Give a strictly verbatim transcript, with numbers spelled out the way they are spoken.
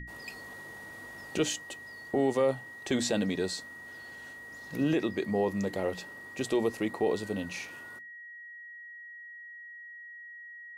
Just over two centimetres. A little bit more than the garret. Just over three quarters of an inch.